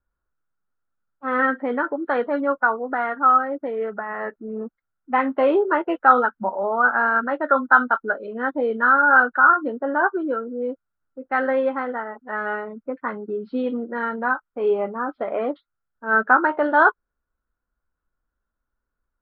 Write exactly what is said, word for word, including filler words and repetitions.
À thì nó cũng tùy theo nhu cầu của bà thôi, thì bà ừ, đăng ký mấy cái câu lạc bộ, à, mấy cái trung tâm tập luyện á, thì nó có những cái lớp ví dụ như như Kali hay là à, cái thằng gì gym à, đó thì nó sẽ à, có mấy cái lớp.